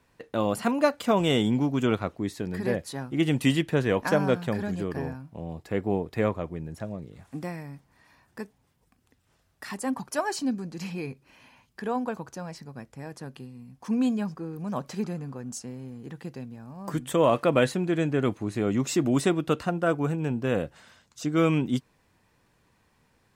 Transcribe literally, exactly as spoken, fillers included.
어, 삼각형의 인구 구조를 갖고 있었는데 그렇죠. 이게 지금 뒤집혀서 역삼각형 아, 구조로 어, 되고 되어가고 있는 상황이에요. 네, 그러니까 가장 걱정하시는 분들이 그런 걸 걱정하신 것 같아요. 저기 국민연금은 어떻게 되는 건지 이렇게 되면. 그렇죠. 아까 말씀드린 대로 보세요. 육십오 세부터 탄다고 했는데 지금 이